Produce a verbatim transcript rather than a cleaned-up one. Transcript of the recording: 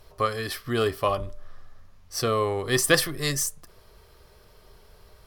but it's really fun. So it's this it's